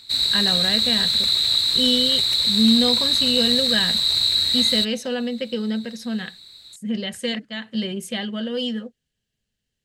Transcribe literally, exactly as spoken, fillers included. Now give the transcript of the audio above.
a la obra de teatro y no consiguió el lugar y se ve solamente que una persona se le acerca, le dice algo al oído